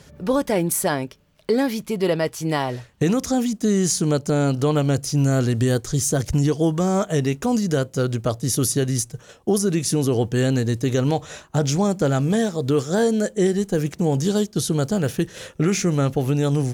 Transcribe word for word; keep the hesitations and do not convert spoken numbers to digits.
Bretagne cinq, l'invité de la matinale. Et notre invitée ce matin dans la matinale est Béatrice Acny-Robin. Elle est candidate du Parti socialiste aux élections européennes. Elle est également adjointe à la maire de Rennes et elle est avec nous en direct ce matin. Elle a fait le chemin pour venir nous